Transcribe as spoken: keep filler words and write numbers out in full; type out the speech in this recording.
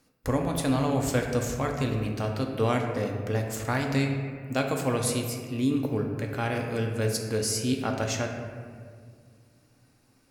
Promoțional o ofertă foarte limitată doar de Black Friday. Dacă folosiți linkul pe care îl veți găsi atașat